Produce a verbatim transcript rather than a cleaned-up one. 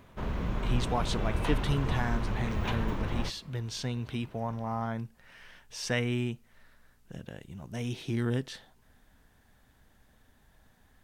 he's watched it like fifteen times and hadn't heard it, but he's been seeing people online say that, uh, you know, they hear it.